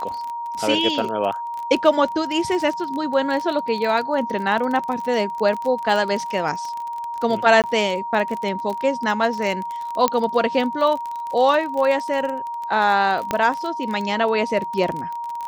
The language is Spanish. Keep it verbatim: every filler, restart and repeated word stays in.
A sí. ver qué tal me va. Y como tú dices, esto es muy bueno. Eso es lo que yo hago, entrenar una parte del cuerpo cada vez que vas. Como uh-huh. para, te, para que te enfoques nada más en... O como por ejemplo, hoy voy a hacer uh, brazos y mañana voy a hacer pierna.